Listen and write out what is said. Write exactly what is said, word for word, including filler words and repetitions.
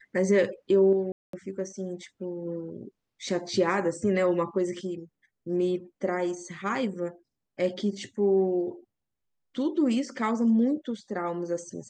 Mas eu, eu fico assim, tipo, chateada, assim, né? Uma coisa que me traz raiva é que, tipo, tudo isso causa muitos traumas, assim,